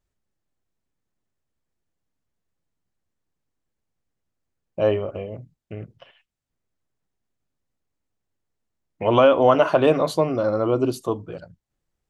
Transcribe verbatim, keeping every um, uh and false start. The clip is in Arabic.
ايوه ايوه. مم. والله وانا حاليا اصلا انا بدرس طب يعني.